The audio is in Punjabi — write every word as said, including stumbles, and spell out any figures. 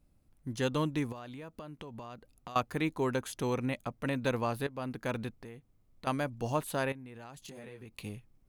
ਜਦੋਂ ਦੀਵਾਲੀਆਪਨ ਤੋਂ ਬਾਅਦ ਆਖ਼ਰੀ ਕੋਡਕ ਸਟੋਰ ਨੇ ਆਪਣੇ ਦਰਵਾਜ਼ੇ ਬੰਦ ਕਰ ਦਿੱਤੇ ਤਾਂ ਮੈਂ ਬਹੁਤ ਸਾਰੇ ਨਿਰਾਸ਼ ਚਿਹਰੇ ਵੇਖੇ।